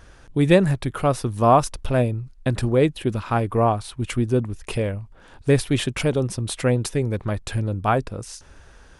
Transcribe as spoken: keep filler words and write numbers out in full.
We then had to cross a vast plain and to wade through the high grass, which we did with care, lest we should tread on some strange thing that might turn and bite us.